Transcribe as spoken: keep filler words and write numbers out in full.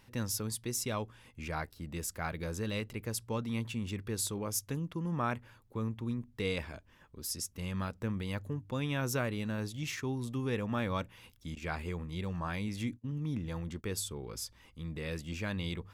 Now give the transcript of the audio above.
atenção especial, já que descargas elétricas podem atingir pessoas tanto no mar quanto em terra. O sistema também acompanha as arenas de shows do Verão Maior, que já reuniram mais de um milhão de pessoas. Em dez de janeiro,